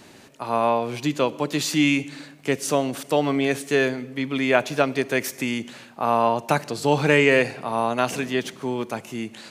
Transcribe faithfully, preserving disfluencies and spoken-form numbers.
A vždy to poteší, keď som v tom mieste Biblii a čítam tie texty, a tak to zohreje a na srdiečku taký